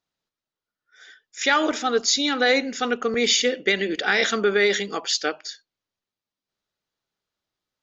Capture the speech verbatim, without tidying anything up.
Fjouwer fan de tsien leden fan de kommisje binne út eigen beweging opstapt.